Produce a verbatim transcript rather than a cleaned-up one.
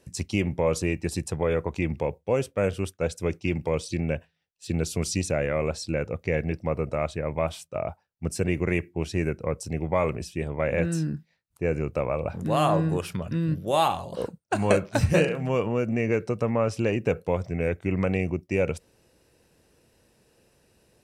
se kimpoo siitä ja sitten se voi joko kimpoa poispäin susta tai sitten voi kimpoa sinne, sinne sun sisään ja olla silleen, että okei, nyt mä otan tämän asian vastaan. Mutta se niinku riippuu siitä, että oot sä niinku valmis siihen vai et mm. tietyllä tavalla. Wow, Guzman, mm. wow. Mutta mut, mut, niinku, tota, mä oon silleen itse pohtinut ja kyllä mä niinku tiedostan.